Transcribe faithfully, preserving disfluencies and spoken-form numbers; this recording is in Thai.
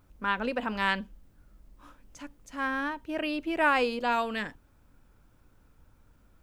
มาก็รีบไปทำงานชักช้าพี่รีพี่ไรเราเนี่ย